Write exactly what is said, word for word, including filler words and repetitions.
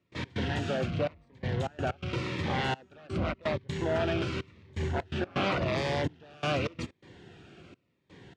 behind Dave Jackson there later. Uh, but I saw a guy this morning offshore, and uh, it's